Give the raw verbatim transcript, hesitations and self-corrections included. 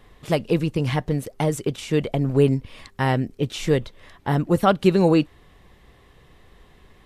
like everything happens as it should and when um, it should, um, without giving away